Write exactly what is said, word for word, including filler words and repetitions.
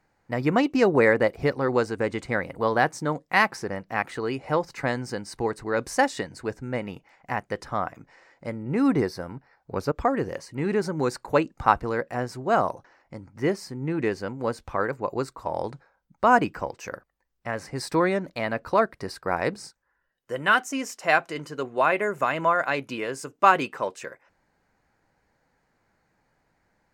Now, you might be aware that Hitler was a vegetarian. Well, that's no accident, actually. Health trends and sports were obsessions with many at the time. And nudism was a part of this. Nudism was quite popular as well. And this nudism was part of what was called body culture. As historian Anna Clark describes, the Nazis tapped into the wider Weimar ideas of body culture.